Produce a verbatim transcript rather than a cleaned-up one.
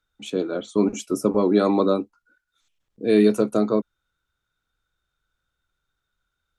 şeyler. Sonuçta sabah uyanmadan e, yataktan kalk